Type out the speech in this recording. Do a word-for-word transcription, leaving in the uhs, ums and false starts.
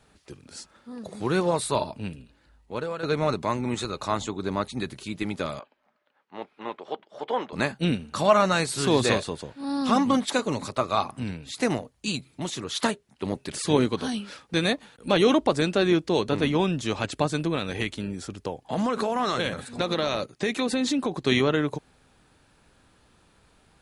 ってるんです、うん、これはさ、うん、我々が今まで番組してた感触で街に出て聞いてみたのと ほ, ほとんどね、うん、変わらない数字で、そうそうそうそう、うん、半分近くの方がしてもいい、むしろしたいと思ってる、そういうこと、はい、でね、まあ、ヨーロッパ全体でいうとだいたい よんじゅうはちパーセント ぐらいの平均にすると、うん、あんまり変わらないじゃないですか、ええ、だから提供先進国と言われる